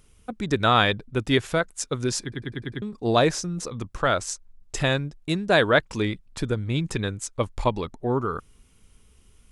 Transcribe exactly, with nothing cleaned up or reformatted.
It cannot be denied that the effects of this license of the press tend indirectly to the maintenance of public order.